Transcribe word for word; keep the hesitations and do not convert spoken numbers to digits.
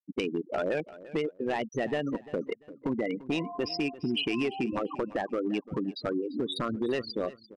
David آیر به رد زدن افتاده. او در این فیلم قصه کلیشه‌ای فیلم‌های خود درباره پلیس‌های لس آنجلس را